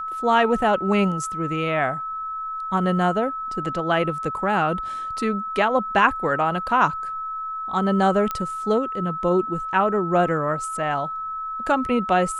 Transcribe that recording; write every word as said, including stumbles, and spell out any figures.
fly without wings through the air. On another, to the delight of the crowd, to gallop backward on a cock. On another, to float in a boat without a rudder or sail, accompanied by